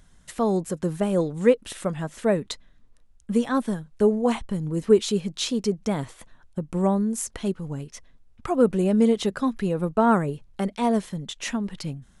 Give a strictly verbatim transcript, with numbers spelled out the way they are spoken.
folds of the veil ripped from her throat. The other, the weapon with which she had cheated death, a bronze paperweight, probably a miniature copy of a Bari, an elephant trumpeting.